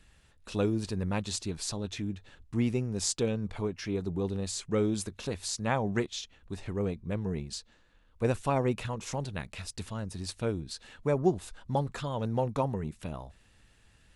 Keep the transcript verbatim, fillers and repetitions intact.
Clothed in the majesty of solitude, breathing the stern poetry of the wilderness, rose the cliffs, now rich with heroic memories, where the fiery Count Frontenac cast defiance at his foes, where Wolfe, Montcalm, and Montgomery fell.